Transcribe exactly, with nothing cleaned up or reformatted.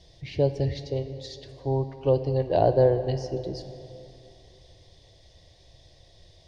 We also exchanged food, clothing, and other necessities.